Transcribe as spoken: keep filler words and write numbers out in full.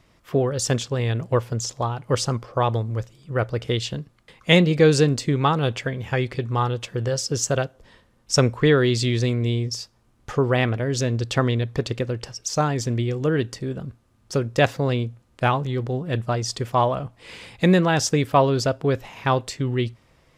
for essentially an orphan slot or some problem with the replication. And he goes into monitoring. How you could monitor this is set up some queries using these parameters and determine a particular size and be alerted to them. So definitely valuable advice to follow. And then lastly, he follows up with how to re